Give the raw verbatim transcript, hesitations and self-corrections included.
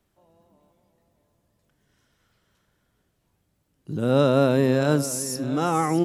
لا يسمعون